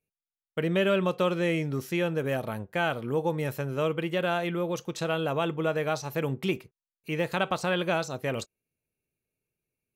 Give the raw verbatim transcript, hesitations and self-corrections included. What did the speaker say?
Primero el motor de inducción debe arrancar, luego mi encendedor brillará y luego escucharán la válvula de gas hacer un clic y dejará pasar el gas hacia los